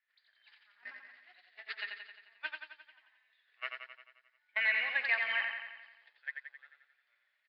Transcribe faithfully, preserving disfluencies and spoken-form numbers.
Mon amour, regarde-moi.